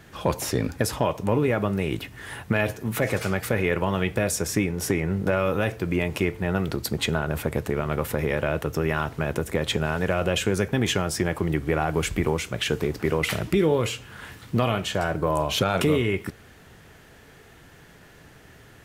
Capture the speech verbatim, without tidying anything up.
Hat szín. Ez hat, valójában négy. Mert fekete meg fehér van, ami persze szín, szín, de a legtöbb ilyen képnél nem tudsz mit csinálni a feketével meg a fehérrel, tehát hogy átmenetet kell csinálni. Ráadásul ezek nem is olyan színek, hogy mondjuk világos piros, meg sötét piros, hanem piros, narancssárga, kék,